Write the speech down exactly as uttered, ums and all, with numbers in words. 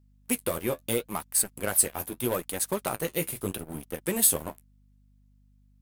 Vittorio e Max. Grazie a tutti voi che ascoltate e che contribuite. Ve ne sono